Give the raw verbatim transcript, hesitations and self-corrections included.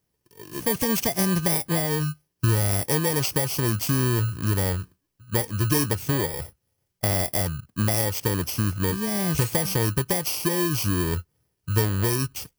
for things to end that way. Yeah, and then especially too, you know, the, the day before, uh, a milestone achievement, yes. Professionally, but that shows you the weight